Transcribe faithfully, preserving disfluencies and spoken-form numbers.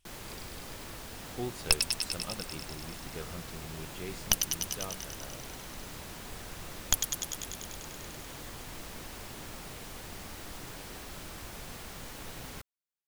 Also, some other people used to go hunting in the adjacent Udata Valley.